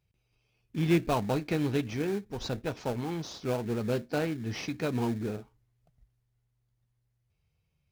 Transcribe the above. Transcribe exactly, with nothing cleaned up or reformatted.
Il est par Breckenridge pour sa performance lors de la bataille de Chickamauga.